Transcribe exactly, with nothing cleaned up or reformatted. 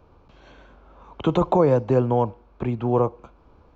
кто такой адель норм придурок